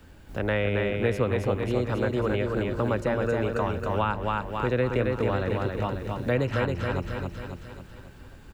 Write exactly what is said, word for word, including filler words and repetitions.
แต่ในในส่วนในส่วนที่ทำหน้าที่วันนี้คือต้องมาแจ้งเรื่องนี้ก่อนเพราะว่าเพื่อจะได้เตรียมตัวอะไรถูกต้องได้ในทาง